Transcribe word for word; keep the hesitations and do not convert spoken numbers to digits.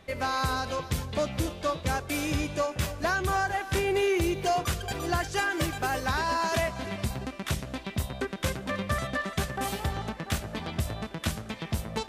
Vado, ho tutto capito, l'amore è finito, lasciami ballare.